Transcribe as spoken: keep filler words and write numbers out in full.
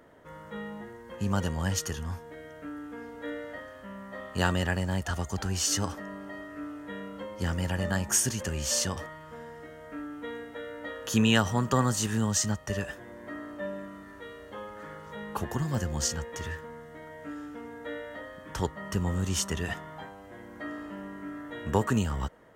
今でも愛してるの？やめられないタバコと一緒。やめられない薬と一緒。君は本当の自分を失ってる。心までも失ってる。とっても無理してる。僕にはわ